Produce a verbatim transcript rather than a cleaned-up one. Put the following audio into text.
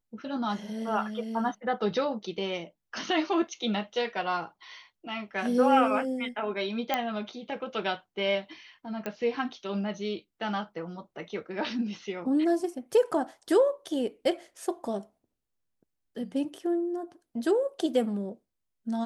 お風呂のへは開けっぱなしえ。だと蒸気で火災報知器鳴っちゃうから、なんへかドアは閉めえ。た方がいいみたいなの聞いたことがあって、あ、なんか炊飯器とおんなじだなって思った記憶があるんですよ。おんなじですね。ていうか、蒸気、え、そっか。え、うん。勉強になった。蒸気でも、